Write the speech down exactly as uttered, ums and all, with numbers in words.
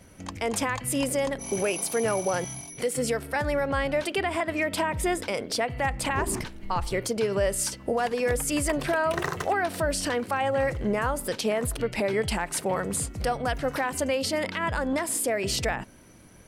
And tax season waits for no one. This is your friendly reminder to get ahead of your taxes and check that task off your to-do list. Whether you're a seasoned pro or a first-time filer, now's the chance to prepare your tax forms. Don't let procrastination add unnecessary stress.